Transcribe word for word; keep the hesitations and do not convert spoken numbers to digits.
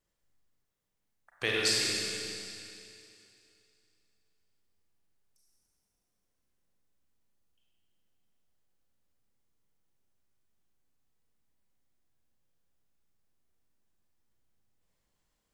Pero sí,